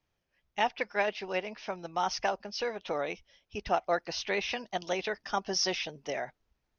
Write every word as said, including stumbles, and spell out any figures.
After graduating from the Moscow Conservatory, he taught orchestration and later composition there.